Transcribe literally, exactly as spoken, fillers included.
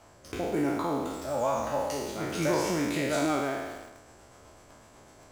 in a coat. Oh wow! Oh, oh, you got three kids. I know that.